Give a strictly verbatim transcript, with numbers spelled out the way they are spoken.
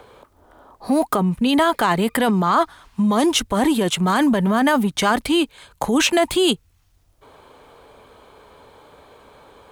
હું કંપનીના કાર્યક્રમમાં મંચ પર યજમાન બનવાના વિચારથી ખુશ નથી.